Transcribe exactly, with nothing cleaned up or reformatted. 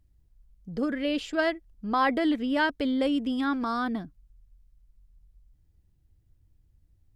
धुर्रेश्वर model रिया पिल्लई दियां मां न।